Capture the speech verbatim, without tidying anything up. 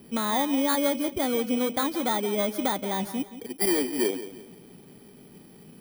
မောင်မင်းရရွယ်ကျွေးပြန်လို့ခြင်းလို့တောင်းချတာတွေရရှိပါသလားရှင်။ ဒီလိုရှိတယ်